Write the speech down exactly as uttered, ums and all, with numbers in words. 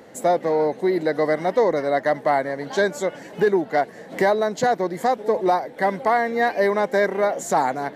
È stato qui il governatore della Campania, Vincenzo De Luca, che ha lanciato di fatto la Campania è una terra sana.